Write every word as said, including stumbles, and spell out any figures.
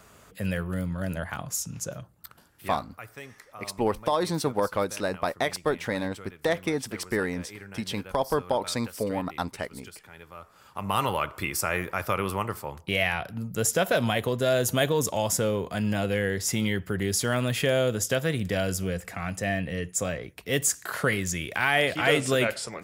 in their room or in their house. And so fun. Yeah, I think, um, Explore thousands of workouts led by expert trainers with decades of experience teaching proper boxing form and technique. Just kind of a, a monologue piece. I, I thought it was wonderful. Yeah, the stuff that Michael does, Michael's also another senior producer on the show. The stuff that he does with content, it's like, it's crazy. I, I like,